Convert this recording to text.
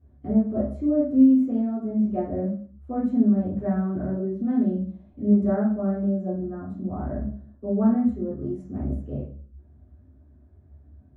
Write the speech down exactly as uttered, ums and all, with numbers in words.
and if but two or three sailed in together, fortune might drown or lose many in the dark windings of the mountain water, but one or two at least might escape.